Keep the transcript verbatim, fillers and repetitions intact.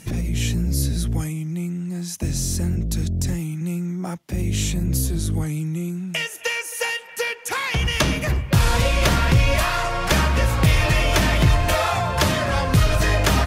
Patience is waning. Is this entertaining? My patience is waning. Is this entertaining?